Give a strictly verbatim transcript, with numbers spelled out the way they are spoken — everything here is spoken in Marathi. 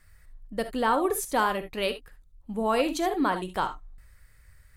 the cloud Star Trek Voyager मालिका